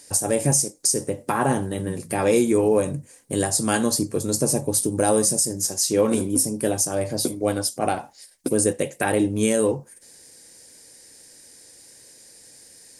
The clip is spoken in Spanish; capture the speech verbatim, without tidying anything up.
las abejas se, se te paran en el cabello o en, en las manos y pues no estás acostumbrado a esa sensación y dicen que las abejas son buenas para pues detectar el miedo.